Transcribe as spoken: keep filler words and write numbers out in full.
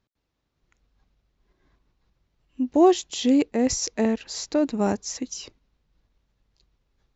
бош джи эс эр сто двадцать